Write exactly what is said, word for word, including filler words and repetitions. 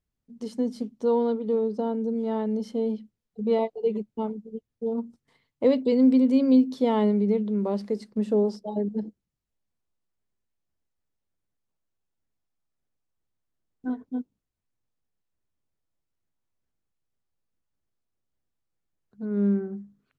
Dışına çıktı, ona bile özendim yani şey, bir yerlere gitmem gerekiyor. Evet, benim bildiğim ilk, yani bilirdim başka çıkmış olsaydı. Hı hı. Hmm.